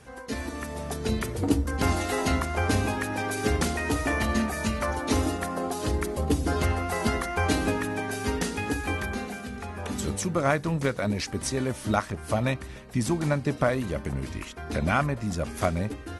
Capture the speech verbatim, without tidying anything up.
Zur Zubereitung wird eine spezielle flache Pfanne, die sogenannte Paella, benötigt. Der Name dieser Pfanne